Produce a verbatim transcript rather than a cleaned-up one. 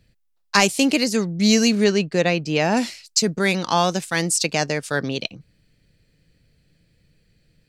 I think it is a really, really good idea to bring all the friends together for a meeting.